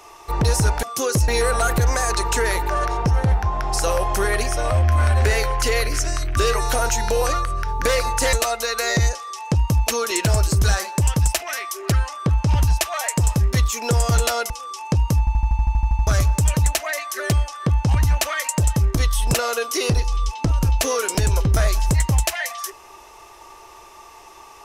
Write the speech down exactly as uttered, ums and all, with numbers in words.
This a pussy here like a magic trick. So pretty, big titties, little country boy, big titties on that ass. Put it on display. Bitch, you know I love it. Wait, on your way, girl, on your way. Bitch, you know them titties. Put them in my face.